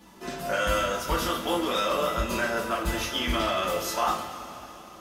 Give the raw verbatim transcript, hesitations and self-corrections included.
Společnost Bonduelle na dnešním svátku